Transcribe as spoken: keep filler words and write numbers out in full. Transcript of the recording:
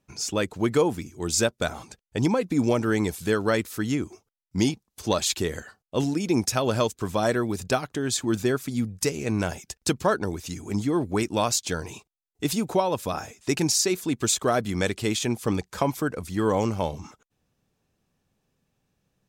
like Wegovy or Zepbound, and you might be wondering if they're right for you. Meet PlushCare, a leading telehealth provider with doctors who are there for you day and night to partner with you in your weight loss journey. If you qualify, they can safely prescribe you medication from the comfort of your own home.